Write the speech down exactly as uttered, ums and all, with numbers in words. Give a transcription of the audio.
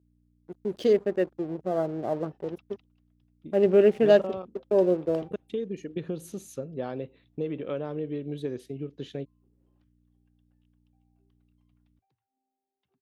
Keyfe de falan Allah korusun. Hani böyle şeyler çok kötü olurdu. Şey düşün, bir hırsızsın yani, ne bileyim önemli bir müzedesin, yurt dışına